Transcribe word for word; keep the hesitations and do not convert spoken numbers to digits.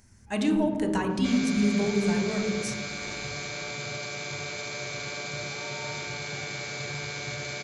I do hope that thy deeds be as bold as thy words.